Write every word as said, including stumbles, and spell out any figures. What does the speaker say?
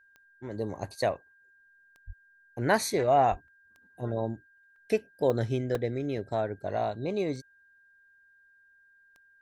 まあでも飽きちゃう。なしは、あの、結構の頻度でメニュー変わるから、メニュー